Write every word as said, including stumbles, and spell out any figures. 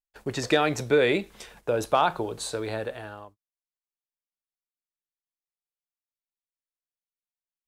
which is going to be those bar chords. So we had our